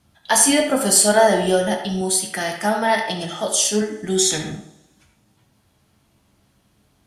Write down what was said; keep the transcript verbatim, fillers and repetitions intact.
Ha sido profesora de viola y música de cámara en el Hochschule Luzern.